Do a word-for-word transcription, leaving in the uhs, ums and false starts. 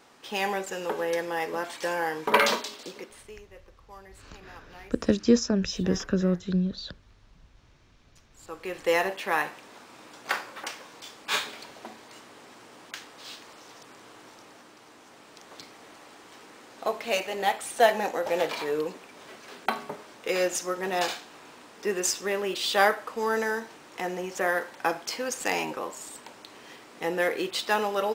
camera's in the way of my left arm. You could see that the corners came out nice. Подожди сам себе, сказал Денис. So give that a try. Okay, the next segment we're going to do is we're going to do this really sharp corner, and these are obtuse angles, and they're each done a little